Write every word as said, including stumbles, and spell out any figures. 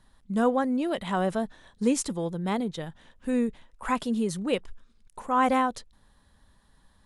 No one knew it, however, least of all the manager, who, cracking his whip, cried out,